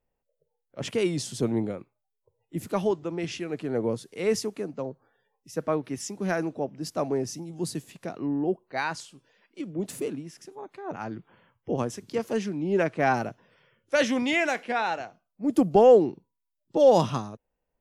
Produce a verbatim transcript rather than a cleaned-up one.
Acho que é isso, se eu não me engano. E fica rodando, mexendo naquele negócio. Esse é o quentão. E você paga o quê? cinco reais num copo desse tamanho assim e você fica loucaço e muito feliz. Que você fala, caralho, porra, isso aqui é festa junina, cara. Festa junina, cara! Muito bom! Porra!